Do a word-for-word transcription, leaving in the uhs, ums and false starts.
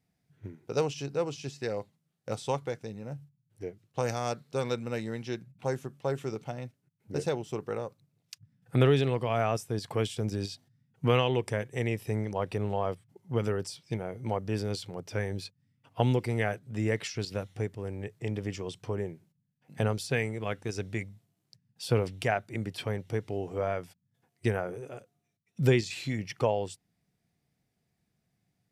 Hmm. But that was just, that was just our our psyche back then, you know. Yeah. Play hard. Don't let them know you're injured. Play for play through the pain. That's yeah. how we're sort of bred up. And the reason, look, I ask these questions is when I look at anything like in life, whether it's, you know, my business, my teams, I'm looking at the extras that people and individuals put in. And I'm seeing like there's a big sort of gap in between people who have, you know, uh, these huge goals